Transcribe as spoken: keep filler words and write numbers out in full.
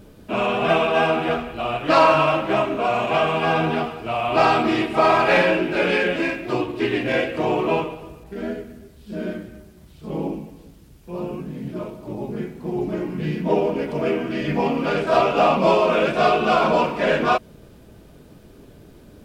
La mi fa rendere di tutti di me color che se son pallida come come un limone, come un limone, le sa l'amore, le sa l'amore che ma